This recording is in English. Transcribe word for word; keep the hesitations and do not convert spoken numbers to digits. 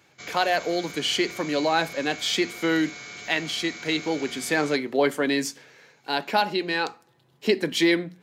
cut out all of the shit from your life, and that's shit food and shit people, which it sounds like your boyfriend is. Uh, cut him out, hit the gym,